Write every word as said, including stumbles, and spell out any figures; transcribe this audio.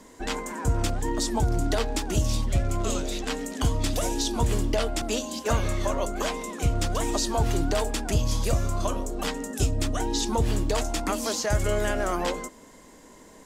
I'm smoking dope, bitch. Yeah. Smoking dope, bitch. Yo, hold up. I'm smoking dope, bitch. Yo, hold up. Smoking dope. I'm from South Atlanta, ho.